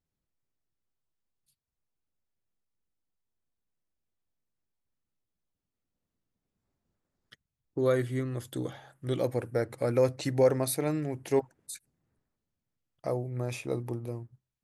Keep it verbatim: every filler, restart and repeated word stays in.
واي فيهم مفتوح دول ابر باك، اه اللي هو التي بار مثلا وتروب. او ماشي البول داون.